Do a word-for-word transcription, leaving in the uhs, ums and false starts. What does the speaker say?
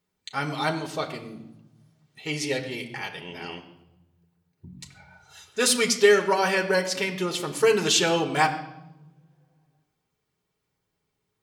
I'm I'm a fucking hazy I P A addict mm-hmm. now. This week's Dare Rawhead Rex came to us from friend of the show, Matt